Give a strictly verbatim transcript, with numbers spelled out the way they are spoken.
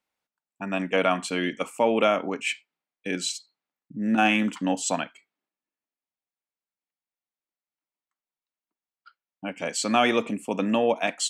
and then go down to the folder which is named Norsonic. Okay, so now you're looking for the N O R X